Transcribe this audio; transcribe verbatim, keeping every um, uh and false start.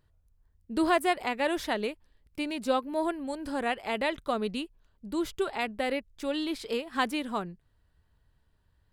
দুহাজার এগারো সালে, তিনি জগমোহন মুন্ধরার অ্যাডাল্ট কমেডি দুষ্টু অ্যাট দ্য রেট চল্লিশে হাজির হন।